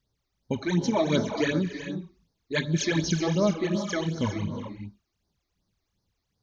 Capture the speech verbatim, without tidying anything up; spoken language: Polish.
Pokręciła łebkiem, jakby się przyglądała pierścionkowi.